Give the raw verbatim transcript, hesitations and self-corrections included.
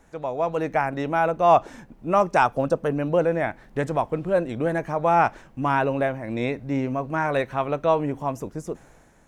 จะบอกว่าบริการดีมากแล้วก็นอกจากผมจะเป็นเมมเบอร์แล้วเนี่ยเดี๋ยวจะบอกเพื่อนๆอีกด้วยนะครับว่ามาโรงแรมแห่งนี้ดีมากๆเลยครับแล้วก็มีความสุขที่สุด